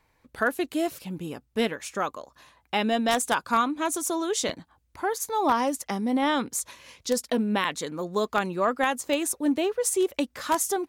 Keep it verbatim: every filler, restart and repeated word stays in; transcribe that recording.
Perfect gift can be a bitter struggle. M M S dot com has a solution. Personalized M and M's. Just imagine the look on your grad's face when they receive a custom